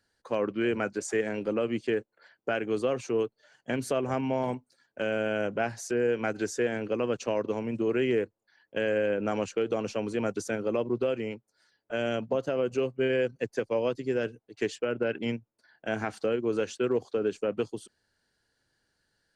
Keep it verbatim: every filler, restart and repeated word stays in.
کاردوی مدرسه انقلابی که برگزار شد. امسال هم ما بحث مدرسه انقلاب و چهاردهمین دوره نمایشگاه دانش آموزی مدرسه انقلاب رو داریم. با توجه به اتفاقاتی که در کشور در این هفته‌های گذشته رخ دادش و به خصوص